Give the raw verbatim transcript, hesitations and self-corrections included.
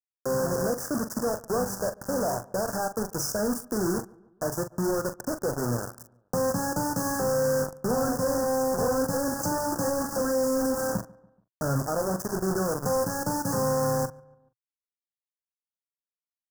And make sure that you don't brush that pin off. That happens the same speed as if you were to pick every note. One and, one and two and three. Um, I don't want you to be doing this.